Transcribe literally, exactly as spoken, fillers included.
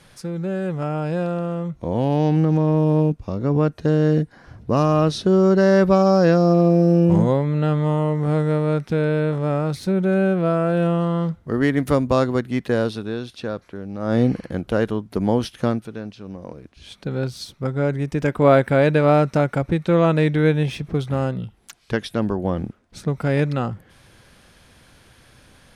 Vasudevaya. Om Namo Bhagavate Vasudevaya. Om Namo Bhagavate Vasudevaya. We're reading from Bhagavad Gita as it is, chapter nine, entitled The Most Confidential Knowledge. Čteme z Bhagavad Gita taková, jaká je devátá kapitola, nejdůvěrnější poznání. Text number one. Sloka jedna.